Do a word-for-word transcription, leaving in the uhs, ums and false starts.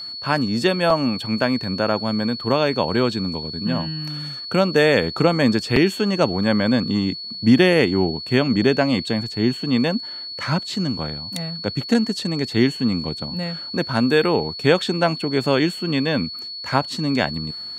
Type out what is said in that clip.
반 이재명 정당이 된다라고 하면은 돌아가기가 어려워지는 거거든요. 음. 그런데 그러면 이제 제일 순위가 뭐냐면은 이 미래 요 개혁 미래당의 입장에서 제일 순위는 다 합치는 거예요. 네. 그러니까 빅텐트 치는 게 제일 순위인 거죠. 네. 근데 반대로 개혁신당 쪽에서 일 순위는 다 합치는 게 아닙니다.